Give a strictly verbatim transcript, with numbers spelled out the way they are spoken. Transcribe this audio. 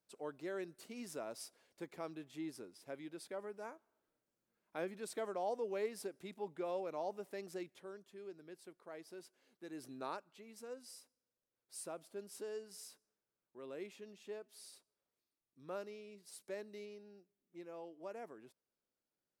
or guarantees us to come to Jesus. Have you discovered that? Have you discovered all the ways that people go and all the things they turn to in the midst of crisis that is not Jesus? Substances, relationships, money, spending, you know, whatever. Just